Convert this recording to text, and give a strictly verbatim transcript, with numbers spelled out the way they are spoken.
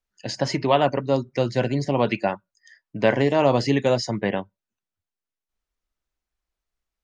Està situada a prop del, dels Jardins del Vaticà, darrere la Basílica de Sant Pere.